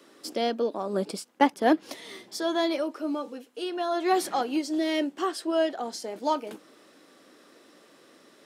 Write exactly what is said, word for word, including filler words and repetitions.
stable or latest beta. So then it will come up with email address or username, password or save login.